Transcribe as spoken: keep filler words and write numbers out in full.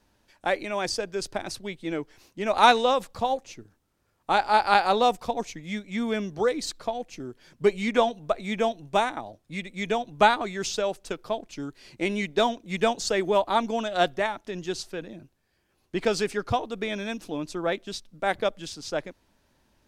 I, you know, I said this past week, you know, you know, I love culture. I, I, I love culture. You you embrace culture, but you don't you don't bow. You you don't bow yourself to culture, and you don't you don't say, well, I'm going to adapt and just fit in. Because if you're called to being an influencer, right? Just back up just a second.